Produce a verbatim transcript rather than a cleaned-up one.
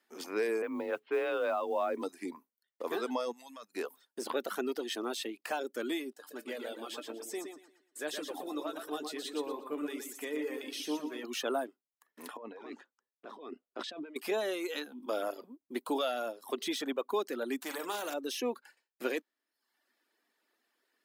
זה מייצר אר או איי מדהים, אבל זה מאוד מאתגר. אני זוכר את החנות הראשונה שהכרת לי, תכף נגיע למה שאתם עושים, זה היה של בחור נורא נחמד שיש לו כל מיני עסקי אישון בירושלים. נכון, אליק. נכון. עכשיו במקרה, בביקור החודשי שלי בכותל, עליתי למעלה עד השוק, וראיתי